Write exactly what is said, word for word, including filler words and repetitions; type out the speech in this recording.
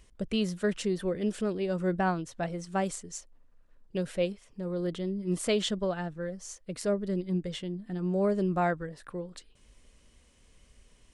But these virtues were infinitely overbalanced by his vices. No faith, no religion, insatiable avarice, exorbitant ambition, and a more than barbarous cruelty.